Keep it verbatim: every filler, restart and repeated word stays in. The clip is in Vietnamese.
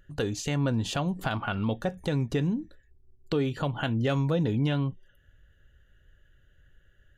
tự xem mình sống phạm hạnh một cách chân chính, tuy không hành dâm với nữ nhân.